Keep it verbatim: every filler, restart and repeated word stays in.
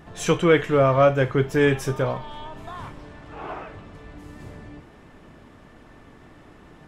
Surtout avec le Harad à côté, et cetera.